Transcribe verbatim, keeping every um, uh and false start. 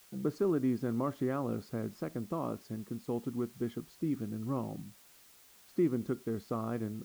Basilides and Martialis had second thoughts and consulted with Bishop Stephen in Rome. Stephen took their side and